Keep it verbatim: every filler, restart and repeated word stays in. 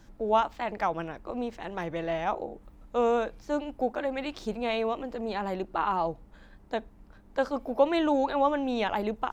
กูว่าแฟนเก่ามันอะก็มีแฟนใหม่ไปแล้วเออซึ่งกูก็เลยไม่ได้คิดไงว่ามันจะมีอะไรหรือเปล่าแต่แต่คือกูก็ไม่รู้ไงว่ามันมีอะไรหรือเปล่า